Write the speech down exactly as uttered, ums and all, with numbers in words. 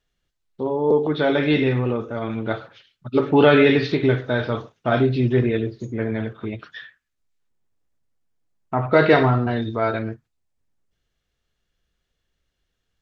तो कुछ अलग ही लेवल होता है उनका। मतलब पूरा रियलिस्टिक लगता है, सब सारी चीजें रियलिस्टिक लगने लगती है। आपका क्या मानना है इस बारे में?